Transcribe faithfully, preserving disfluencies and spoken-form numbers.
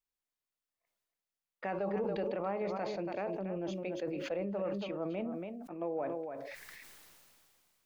Cada grup de treball està centrat en un aspecte diferent de l'arxivament en la web.